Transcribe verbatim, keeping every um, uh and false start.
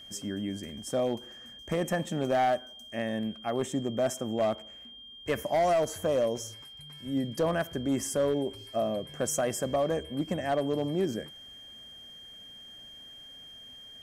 you're using. So pay attention to that, and I wish you the best of luck. If all else fails, you don't have to be so uh, precise about it. We can add a little music.